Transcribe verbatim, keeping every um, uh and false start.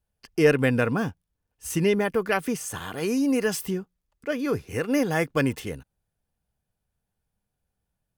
एयरबेन्डरमा cinematography साह्रै नीरस थियो र यो हेर्ने लायक पनि थिएन।